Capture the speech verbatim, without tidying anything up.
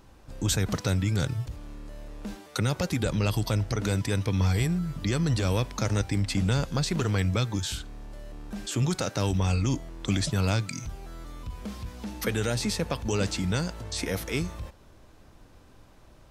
usai pertandingan, kenapa tidak melakukan pergantian pemain? Dia menjawab karena tim Cina masih bermain bagus. Sungguh tak tahu malu, tulisnya lagi. Federasi Sepak Bola Cina, C F A,